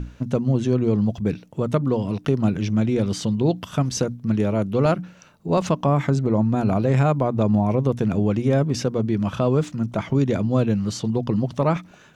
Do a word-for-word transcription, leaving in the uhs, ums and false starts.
تموز يوليو المقبل، وتبلغ القيمة الإجمالية للصندوق خمسة مليارات دولار. وافق حزب العمال عليها بعد معارضة أولية بسبب مخاوف من تحويل أموال للصندوق المقترح